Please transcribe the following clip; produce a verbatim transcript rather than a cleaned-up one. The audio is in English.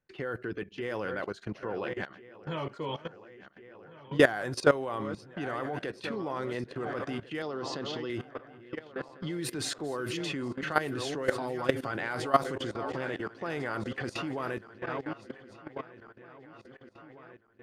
character, the jailer, that was controlling him. Oh, cool. Yeah, and so, um, you know, I won't get too long into it, but the jailer essentially used the Scourge to try and destroy all life on Azeroth, which is the planet you're playing on, because he wanted